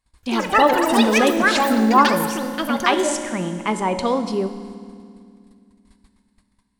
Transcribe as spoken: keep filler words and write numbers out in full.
They have boats on the Lake of Shining Waters, and ice cream, as I told you.